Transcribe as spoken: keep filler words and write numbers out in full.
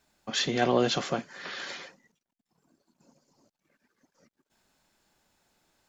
O sí, algo de eso fue.